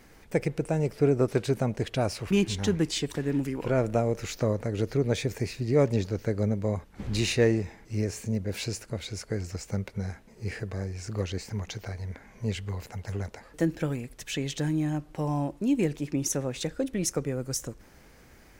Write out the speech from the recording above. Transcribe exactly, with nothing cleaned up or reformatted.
Takie pytanie, które dotyczy tamtych czasów. Mieć no. czy być się wtedy mówiło. Prawda, otóż to. Także trudno się w tej chwili odnieść do tego, no bo dzisiaj jest niby wszystko, wszystko jest dostępne i chyba jest gorzej z tym odczytaniem niż było w tamtych latach. Ten projekt przyjeżdżania po niewielkich miejscowościach, choć blisko Białegostoku.